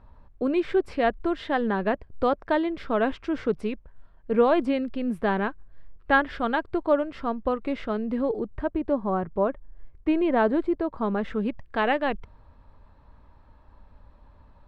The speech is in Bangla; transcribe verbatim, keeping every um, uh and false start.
ঊনিশশো ছিয়াত্তর সাল নাগাদ তৎকালীন স্বরাষ্ট্র সচিব রয় জেনকিন্স দ্বারা তাঁর শনাক্তকরণ সম্পর্কে সন্দেহ উত্থাপিত হওয়ার পর তিনি রাজোচিত ক্ষমা সহিত কারাগার